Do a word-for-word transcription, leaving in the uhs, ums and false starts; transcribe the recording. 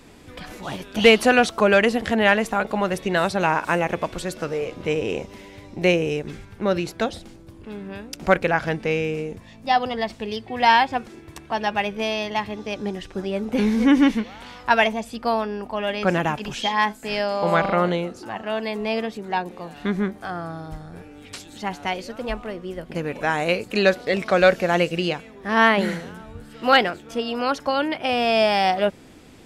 Qué fuerte. De hecho, los colores en general estaban como destinados a la, a la ropa, pues esto, de, de, de modistos. Uh-huh. Porque la gente... Ya, bueno, en las películas, cuando aparece la gente menos pudiente, aparece así con colores con grisáceos, o marrones. Marrones, negros y blancos. Uh-huh. Ah... O sea, hasta eso tenían prohibido. De verdad, ¿eh? Los, el color que da alegría. Ay. Bueno, seguimos con eh, los